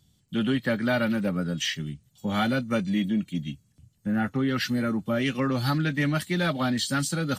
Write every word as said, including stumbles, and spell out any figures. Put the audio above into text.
د دوی تګلاره نه ده بدل شوی خو حالت بدلیدونکي دي. د ناتو یو شمېر اروپایي غړو هم له دې مخکې له افغانستان سره د